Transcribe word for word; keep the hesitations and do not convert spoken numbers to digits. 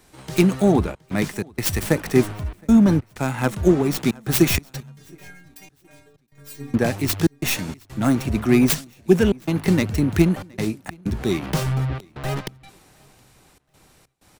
In order to make the test effective, boom and dipper have always been positioned. The cylinder is positioned ninety degrees with the line connecting pin A and B.